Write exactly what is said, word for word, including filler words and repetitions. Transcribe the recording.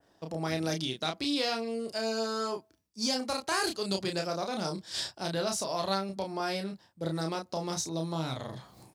pemain lagi. Tapi yang uh, yang tertarik untuk pindah ke Tottenham adalah seorang pemain bernama Thomas Lemar.